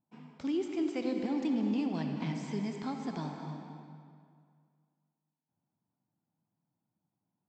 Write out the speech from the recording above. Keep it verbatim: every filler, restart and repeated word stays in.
Please consider building a new one as soon as possible.